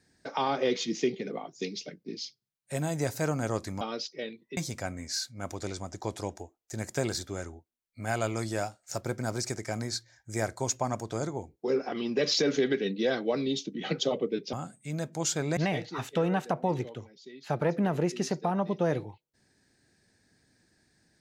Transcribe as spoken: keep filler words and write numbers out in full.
are actually thinking about things like this. Ένα ενδιαφέρον ερώτημα έχει κανείς με αποτελεσματικό τρόπο την εκτέλεση του έργου. Με άλλα λόγια, θα πρέπει να βρίσκεται κανείς διαρκώς πάνω από το έργο? Well, I mean, that's self-evident. Yeah, one needs to be on top of the time. Είναι πώς ελέγχει. Ναι, αυτό είναι αυταπόδεικτο. Θα πρέπει να βρίσκεσαι πάνω από το έργο.